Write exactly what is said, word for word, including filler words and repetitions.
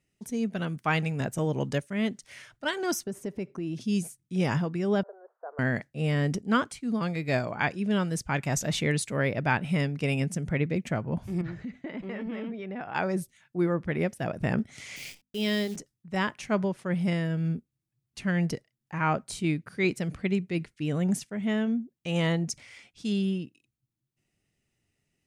but I'm finding that's a little different. But I know specifically he's, yeah, he'll be eleven this summer. And not too long ago, I, even on this podcast, I shared a story about him getting in some pretty big trouble. Mm-hmm. and then, you know, I was, we were pretty upset with him. And that trouble for him turned out to create some pretty big feelings for him. And he